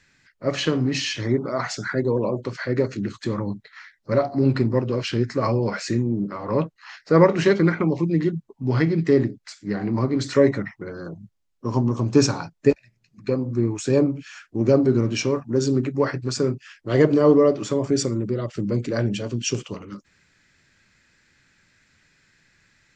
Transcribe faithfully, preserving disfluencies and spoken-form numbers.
قفشه مش هيبقى احسن حاجه ولا الطف حاجه في الاختيارات. فلا، ممكن برضو قفشه يطلع هو وحسين عراد. بس انا برضو شايف ان احنا المفروض نجيب مهاجم ثالث، يعني مهاجم سترايكر، آه، رقم رقم تسعه تالت، جنب وسام وجنب جراديشار. لازم نجيب واحد مثلا. عجبني قوي الولد اسامه فيصل اللي بيلعب في البنك الاهلي، مش عارف انت شفته ولا لا.